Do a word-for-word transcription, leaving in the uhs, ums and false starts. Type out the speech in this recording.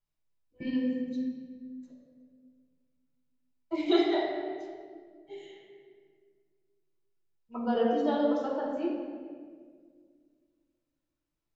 مم. ما جربتيش تاخدي كورسات تنسيق؟